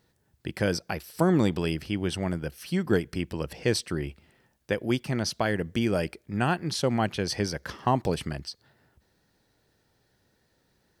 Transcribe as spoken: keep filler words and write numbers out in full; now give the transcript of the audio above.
because I firmly believe he was one of the few great people of history that we can aspire to be like, not in so much as his accomplishments,